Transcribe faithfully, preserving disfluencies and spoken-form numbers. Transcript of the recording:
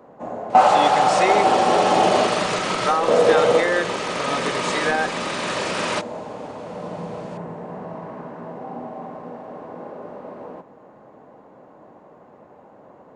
So you can see valves down here. I don't know if you can see that.